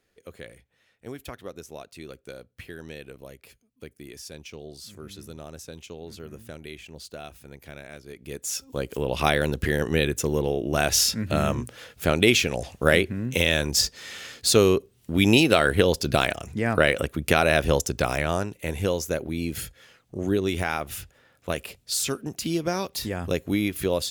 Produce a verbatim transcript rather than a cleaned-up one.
Okay. And we've talked about this a lot too, like the pyramid of like like the essentials mm-hmm. versus the non-essentials mm-hmm. or the foundational stuff. And then kind of as it gets like a little higher in the pyramid, it's a little less mm-hmm. um, foundational, right? Mm-hmm. And so we need our hills to die on, yeah. right? Like we got to have hills to die on, and hills that we've really have like certainty about. Yeah. Like we feel